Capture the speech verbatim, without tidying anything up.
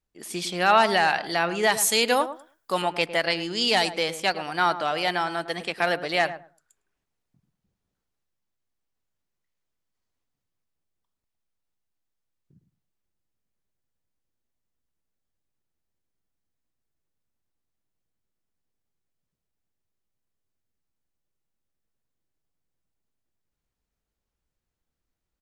Si llegabas la, la vida a cero, como que te revivía y te decía como, no, todavía no, no tenés que dejar de pelear.